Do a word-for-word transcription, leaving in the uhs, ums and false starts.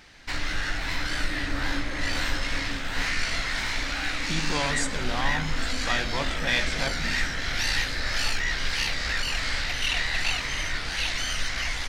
He was alarmed by what had happened.